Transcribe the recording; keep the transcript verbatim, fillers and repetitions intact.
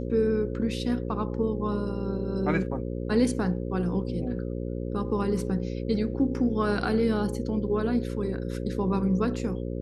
peu plus cher par rapport À euh, l'Espagne. à l'Espagne. Voilà, ok, Ouais. d'accord. Par rapport à l'Espagne. Et du coup, pour euh, aller à cet endroit-là, il faut, il faut avoir une voiture.